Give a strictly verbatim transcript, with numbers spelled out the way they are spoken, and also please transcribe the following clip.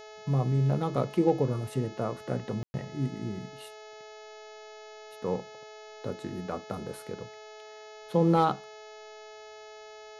まあみんななんか気心の知れたふたりともね、いい、いい人たちだったんですけど、そんな